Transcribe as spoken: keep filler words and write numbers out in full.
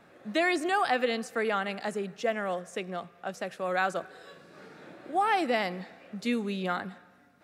There is no evidence for yawning as a general signal of sexual arousal. Why, then, do we yawn?